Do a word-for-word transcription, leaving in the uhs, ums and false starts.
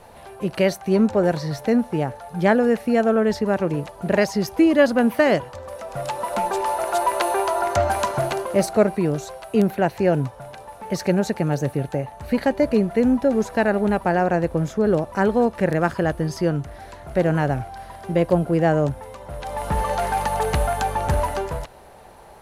y que es tiempo de resistencia. Ya lo decía Dolores Ibárruri, resistir es vencer. Scorpius, inflación. Es que no sé qué más decirte. Fíjate que intento buscar alguna palabra de consuelo, algo que rebaje la tensión, pero nada, ve con cuidado.